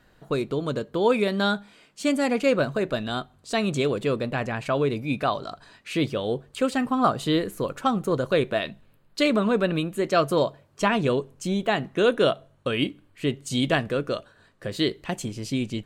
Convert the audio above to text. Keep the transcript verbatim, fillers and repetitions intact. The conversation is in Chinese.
会多么的多元呢？现在的这本绘本呢，上一节我就跟大家稍微的预告了，是由邱山匡老师所创作的绘本。这本绘本的名字叫做加油鸡蛋哥哥，诶，是鸡蛋哥哥，可是它其实是一只